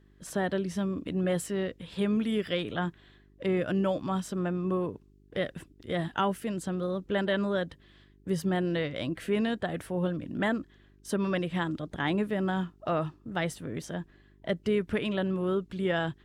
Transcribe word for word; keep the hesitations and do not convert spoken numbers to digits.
så er der ligesom en masse hemmelige regler øh, og normer, som man må ja, ja, affinde sig med. Blandt andet, at hvis man øh, er en kvinde, der er et forhold med en mand, så må man ikke have andre drengevenner og vice versa. At det på en eller anden måde bliver